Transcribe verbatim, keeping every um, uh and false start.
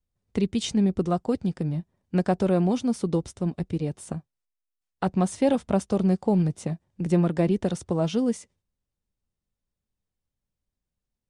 тряпичными подлокотниками, на которые можно с удобством опереться. Атмосфера в просторной комнате, где Маргарита расположилась,